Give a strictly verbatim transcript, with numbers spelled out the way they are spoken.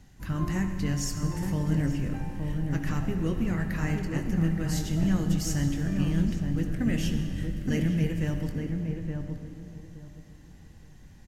Compact disc with the full interview. A copy will be archived at the Midwest Genealogy Center and, with permission, later made available.